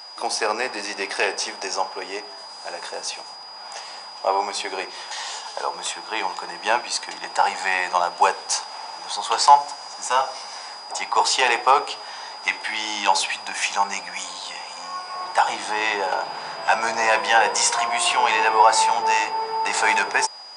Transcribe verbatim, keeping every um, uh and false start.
concernait des idées créatives des employés à la création. Bravo, Monsieur Gris. Alors, Monsieur Gris, on le connaît bien puisqu'il est arrivé dans la boîte en mille neuf cent soixante, c'est ça? Il était coursier à l'époque, et puis ensuite, de fil en aiguille, il est arrivé à, à mener à bien la distribution et l'élaboration des, des feuilles de paie.